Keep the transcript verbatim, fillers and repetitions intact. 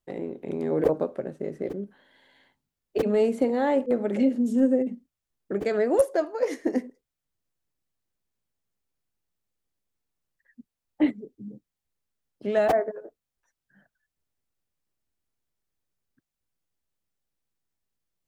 en, en Europa, por así decirlo. Y me dicen, ay, que porque, no sé, porque me gusta, pues. Claro,